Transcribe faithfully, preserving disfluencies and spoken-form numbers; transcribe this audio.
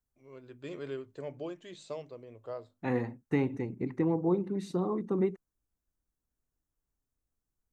Ele, é bem, ele tem uma boa intuição também, no caso. É, tem, tem. Ele tem uma boa intuição e também